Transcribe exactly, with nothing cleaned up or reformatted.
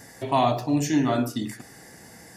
化通讯软体